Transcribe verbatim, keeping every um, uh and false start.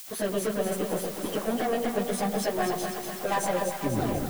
Tu servicio fue este, y que juntamente con tus santos hermanos, Lázaro,